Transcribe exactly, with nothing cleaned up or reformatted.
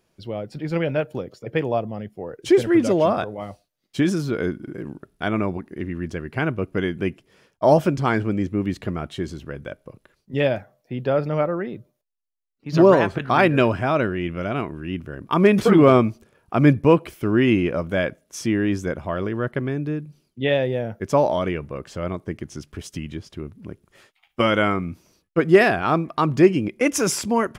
as well. It's, it's going to be on Netflix. They paid a lot of money for it. It's Cheese reads a lot. For a while. Cheese is, uh, I don't know if he reads every kind of book, but it, like oftentimes when these movies come out, Chiz has read that book. Yeah, he does know how to read. He's a well, rapid reader. I know how to read, but I don't read very much. I'm into, um, I'm in book three of that series that Harley recommended. Yeah, yeah. It's all audiobooks, so I don't think it's as prestigious to a, like, but, um, but yeah, I'm, I'm digging it. It's a smart